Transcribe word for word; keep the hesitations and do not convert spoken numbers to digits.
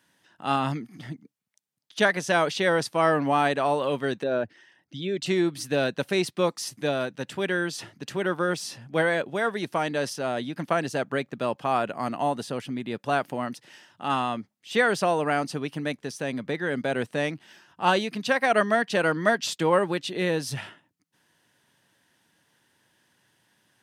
Um, check us out, share us far and wide all over the the YouTubes, the the Facebooks, the the Twitters, the Twitterverse, where wherever you find us, uh, you can find us at Break the Bell Pod on all the social media platforms. Um, share us all around so we can make this thing a bigger and better thing. Uh, you can check out our merch at our merch store, which is